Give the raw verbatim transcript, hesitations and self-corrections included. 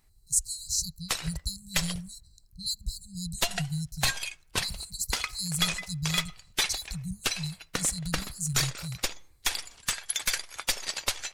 اس کی شکل برطانوی دور میں لگ بھگ معدوم ہو گئی تھی اور ہندوستان کی آزادی کے بعد چند گروہوں نے اسے دوبارہ زندہ کیا۔